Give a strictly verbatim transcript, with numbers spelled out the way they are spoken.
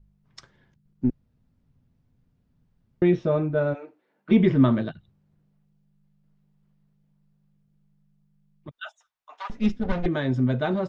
Sondern Riebisselmarmelade. Und das, und das isst du dann gemeinsam, weil dann hast